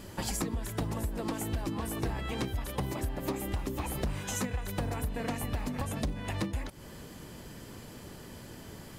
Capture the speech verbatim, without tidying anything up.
And she say master, master, master, master, give me faster, faster, faster, faster. She say rasta, rasta, rasta, rasta.